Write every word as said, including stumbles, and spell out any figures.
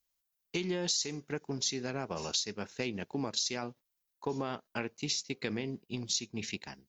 Ella sempre considerava la seva feina comercial com a artísticament insignificant.